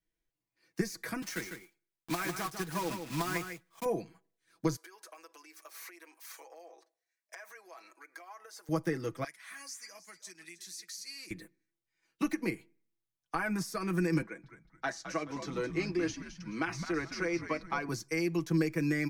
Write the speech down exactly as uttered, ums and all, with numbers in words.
This country, my adopted home, my home, was built on the belief of freedom for all. Everyone, regardless of what they look like, has the opportunity to succeed. Look at me. I am the son of an immigrant. I struggled to learn English, to master a trade, but I was able to make a name